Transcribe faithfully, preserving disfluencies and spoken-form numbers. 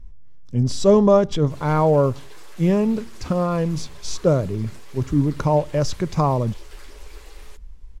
And so much of our end times study, which we would call eschatology,